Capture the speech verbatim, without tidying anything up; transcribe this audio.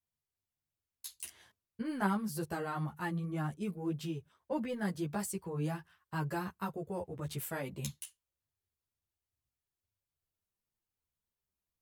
Nna m zụtara m anyịnya igwe ojii. Obinna ji basikụl ya aga akwụkwọ ụbọchị Fraịde.